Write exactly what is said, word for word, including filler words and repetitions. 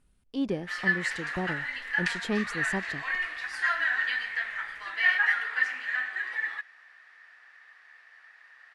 Edith understood better, and she changed the subject.